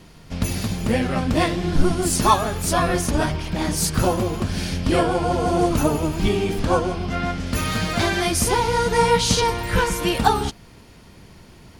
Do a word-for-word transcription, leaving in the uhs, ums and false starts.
There are men whose hearts are as black as coal. Yo-ho, heave-ho. And they sail their ship across the ocean.